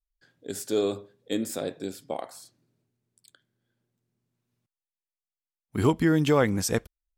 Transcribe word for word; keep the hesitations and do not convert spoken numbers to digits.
is still inside this box. We hope you're enjoying this episode.